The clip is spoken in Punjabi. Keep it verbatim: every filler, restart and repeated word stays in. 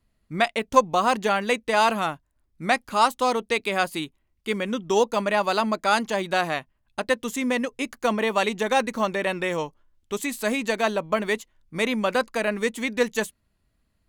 ਮੈਂ ਇੱਥੋਂ ਬਾਹਰ ਜਾਣ ਲਈ ਤਿਆਰ ਹਾਂ। ਮੈਂ ਖ਼ਾਸ ਤੌਰ ਉੱਤੇ ਕਿਹਾ ਸੀ ਕਿ ਮੈਨੂੰ ਦੋ ਕਮਰਿਆਂ ਵਾਲਾ ਮਕਾਨ ਚਾਹੀਦਾ ਹੈ ਅਤੇ ਤੁਸੀਂ ਮੈਨੂੰ ਇੱਕ ਕਮਰੇ ਵਾਲੀ ਜਗ੍ਹਾ ਦਿਖਾਉਂਦੇ ਰਹਿੰਦੇ ਹੋ। ਤੁਸੀਂ ਸਹੀ ਜਗ੍ਹਾ ਲੱਭਣ ਵਿੱਚ ਮੇਰੀ ਮਦਦ ਕਰਨ ਵਿੱਚ ਵੀ ਦਿਲਚਸਪ